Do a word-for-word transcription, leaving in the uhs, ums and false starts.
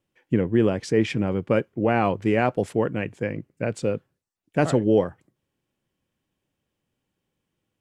you know, relaxation of it. But wow, the Apple Fortnite thing, that's a, that's All right. a war.